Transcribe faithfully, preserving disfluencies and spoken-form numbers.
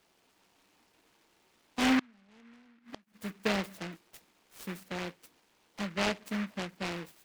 One woman has the desert, she said, averting her face.